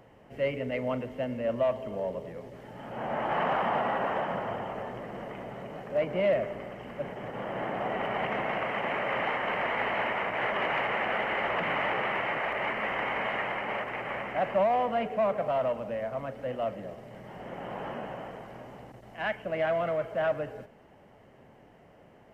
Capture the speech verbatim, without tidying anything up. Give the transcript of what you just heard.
And they wanted to send their love to all of you. They did. That's all they talk about over there, how much they love you. Actually, I want to establish the